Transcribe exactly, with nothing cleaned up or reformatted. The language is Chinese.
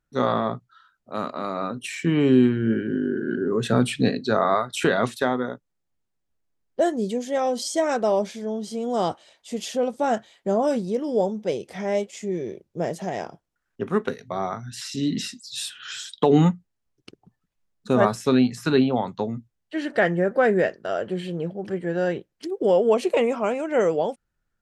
个呃呃，去我想想去哪家？去 F 家呗。那你就是要下到市中心了，去吃了饭，然后一路往北开去买菜啊。也不是北吧，西西东，对吧？反四零四零一往东。就是感觉怪远的，就是你会不会觉得，就是我我是感觉好像有点儿往